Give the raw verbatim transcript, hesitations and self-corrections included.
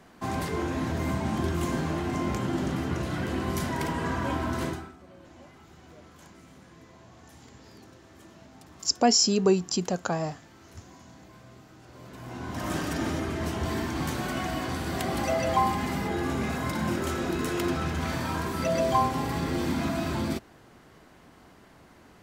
Спасибо идти такая.